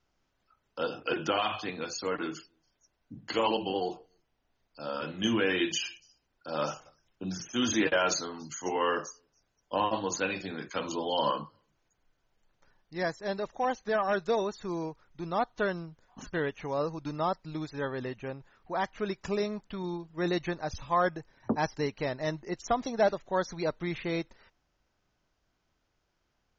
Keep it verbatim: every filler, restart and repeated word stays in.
uh, adopting a sort of gullible, uh, new age uh, enthusiasm for almost anything that comes along. Yes, and of course there are those who do not turn spiritual, who do not lose their religion, who actually cling to religion as hard as they can. And it's something that, of course, we appreciate